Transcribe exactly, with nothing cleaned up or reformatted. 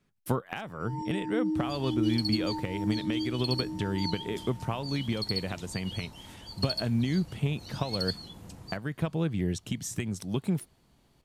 forever, and it would probably be okay. I mean, it may get a little bit dirty, but it would probably be okay to have the same paint. But a new paint color every couple of years keeps things looking